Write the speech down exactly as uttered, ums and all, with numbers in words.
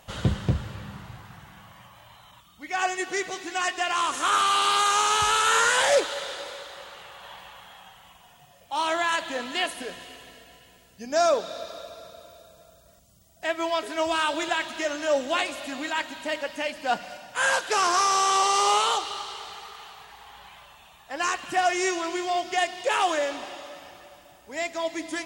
We got any people tonight that are high? All right then, listen. You know, every once in a while we like to get a little wasted. We like to take a taste of alcohol. And I tell you, when we won't get going, we ain't gonna be drinking.